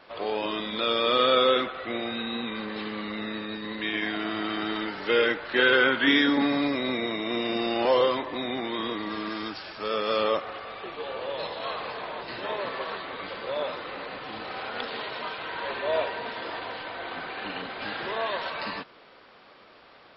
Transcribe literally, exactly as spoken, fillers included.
خلقناكم من ذكر وأنثى